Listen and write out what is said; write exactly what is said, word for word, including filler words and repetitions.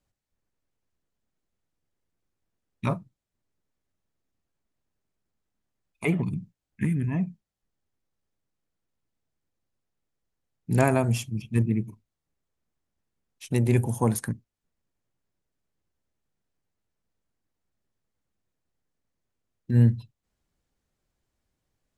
اه. ايوه، ايوه من عارف. لا لا، مش مش ندي لكم، مش ندي لكم خالص كمان. امم.